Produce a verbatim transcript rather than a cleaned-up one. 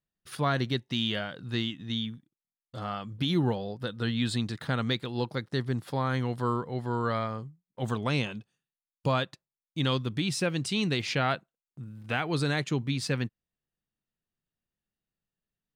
fly to get the uh, the the uh, B-roll that they're using to kind of make it look like they've been flying over over uh, over land. But you know, the B seventeen they shot, that was an actual B seventeen.